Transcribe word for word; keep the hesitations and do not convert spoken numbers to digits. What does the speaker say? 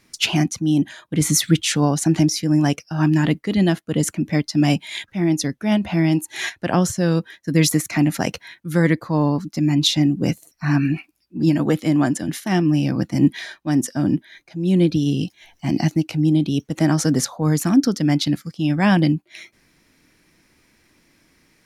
chant mean? What is this ritual? Sometimes feeling like, oh, I'm not a good enough Buddhist compared to my parents or grandparents. But also, so there's this kind of like vertical dimension with, um, you know, within one's own family or within one's own community and ethnic community. But then also this horizontal dimension of looking around and